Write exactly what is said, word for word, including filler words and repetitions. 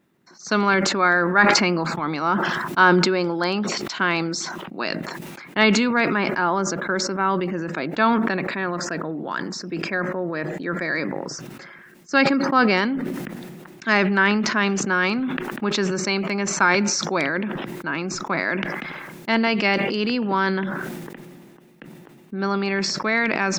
similar to our rectangle formula, um, doing length times width. And I do write my L as a cursive L because if I don't, then it kind of looks like a one. So be careful with your variables. So I can plug in. I have nine times nine, which is the same thing as sides squared, nine squared. And I get eighty-one millimeters squared as